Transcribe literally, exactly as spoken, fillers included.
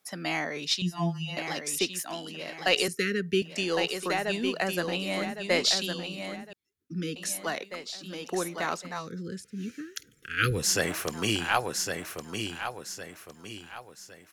to marry. She's only at like sixty. She's only at like, like is that a big deal like, is for that you as a man that, that she man makes like forty thousand dollars less than you? I would say for me. I would say for me. I would say for me. I would say.